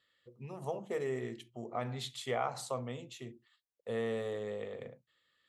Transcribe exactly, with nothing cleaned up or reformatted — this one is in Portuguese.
não vão querer, tipo, anistiar somente, eh